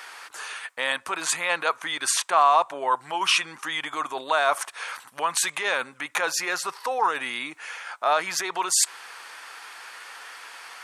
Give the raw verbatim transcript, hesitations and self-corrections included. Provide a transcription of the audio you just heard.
and put his hand up for you to stop or motion for you to go to the left. Once again, because he has authority, uh, he's able to